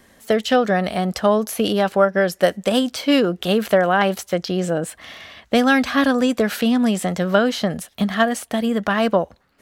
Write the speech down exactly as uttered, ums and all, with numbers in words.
their children and told C E F workers that they too gave their lives to Jesus. They learned how to lead their families in devotions and how to study the Bible.